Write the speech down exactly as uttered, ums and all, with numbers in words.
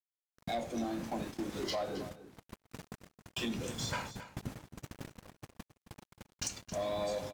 after nine twenty-two divided kingdoms. Uh,